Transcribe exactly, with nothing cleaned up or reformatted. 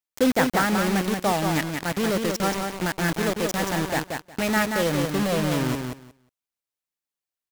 ซึ่งจากบ้านนี้มาที่กองเนี่ยมาที่โลเคชั่นมางานที่โลเคชั่นมันจะไม่น่าเกินชั่วโมงนึง